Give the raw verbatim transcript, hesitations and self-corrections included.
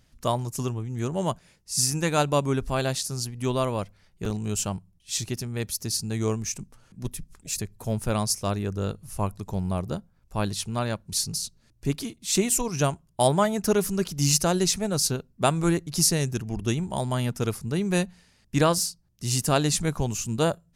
da anlatılır mı bilmiyorum ama sizin de galiba böyle paylaştığınız videolar var yanılmıyorsam. Şirketin web sitesinde görmüştüm. Bu tip işte konferanslar ya da farklı konularda paylaşımlar yapmışsınız. Peki şeyi soracağım. Almanya tarafındaki dijitalleşme nasıl? Ben böyle iki senedir buradayım. Almanya tarafındayım ve biraz dijitalleşme konusunda